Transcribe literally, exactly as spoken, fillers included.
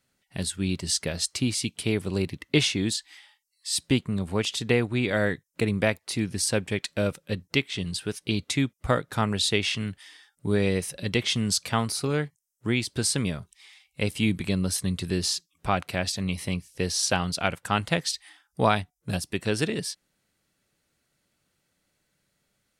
as we discuss T C K-related issues. Speaking of which, today we are getting back to the subject of addictions with a two-part conversation with addictions counselor Reese Pasimio. If you begin listening to this podcast and you think this sounds out of context, why, that's because it is.